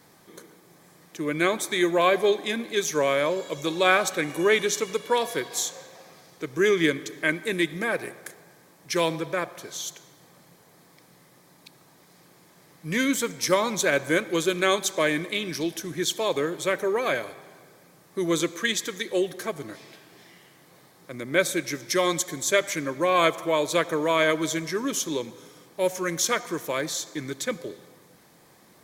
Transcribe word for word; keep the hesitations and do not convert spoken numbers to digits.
to announce the arrival in Israel of the last and greatest of the prophets, the brilliant and enigmatic John the Baptist. News of John's advent was announced by an angel to his father, Zechariah, who was a priest of the Old Covenant. And the message of John's conception arrived while Zechariah was in Jerusalem, offering sacrifice in the temple.